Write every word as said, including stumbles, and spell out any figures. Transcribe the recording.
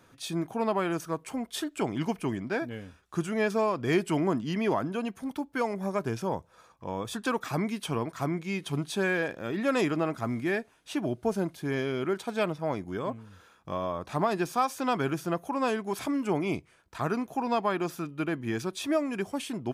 진 코로나 바이러스가 총 칠 종, 일곱 종인데 네. 그중에서 네 종은 이미 완전히 풍토병화가 돼서 어, 실제로 감기처럼 감기 전체 일 년에 일어나는 감기의 십오 퍼센트를 차지하는 상황이고요. 음. 어, 다만 이제 사스나 메르스나 코로나십구 삼 종이 다른 코로나 바이러스들에 비해서 치명률이 훨씬